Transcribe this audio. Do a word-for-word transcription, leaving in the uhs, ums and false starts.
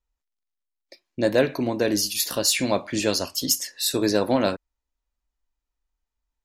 Nadal commanda les illustrations à plusieurs artistes, se réservant la